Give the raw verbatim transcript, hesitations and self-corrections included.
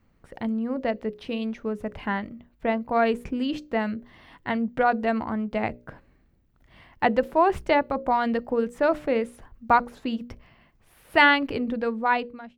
and knew that the change was at hand. Francois leashed them and brought them on deck. At the first step upon the cold surface, Buck's feet sank into the white mush